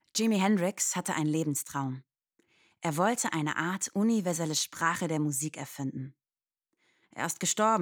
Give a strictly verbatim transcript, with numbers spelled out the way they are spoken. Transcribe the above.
Jimi Hendrix hatte einen Lebenstraum. Er wollte eine Art universelle Sprache der Musik erfinden. Er ist gestorben